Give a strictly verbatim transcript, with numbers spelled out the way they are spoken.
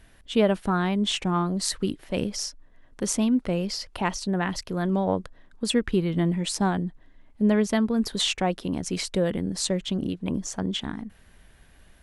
She had a fine, strong, sweet face. The same face, cast in a masculine mold, was repeated in her son, and the resemblance was striking as he stood in the searching evening sunshine.